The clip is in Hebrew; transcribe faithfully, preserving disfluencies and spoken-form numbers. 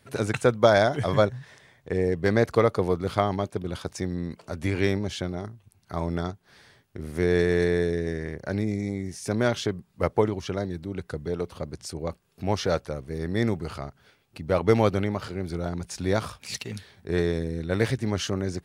אז זה קצת בעיה, אבל באמת כל הכבוד לך, עמדת בלחצים אדירים השנה, העונה, ואני שמח שבהפועל ירושלים ידעו לקבל אותך בצורה כמו שאתה, והאמינו בך, כי בהרבה מועדונים אחרים זה לא היה מצליח. מסכים. ללכת עם השונה זה